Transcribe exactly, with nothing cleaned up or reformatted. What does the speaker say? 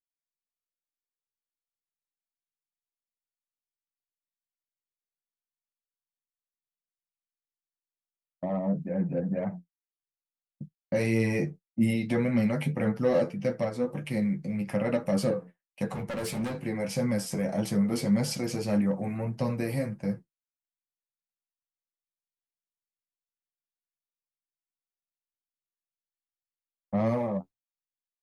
Ah, ya, ya, ya. Eh, y yo me imagino que, por ejemplo, a ti te pasó, porque en, en mi carrera pasó, que a comparación del primer semestre al segundo semestre se salió un montón de gente. Ah,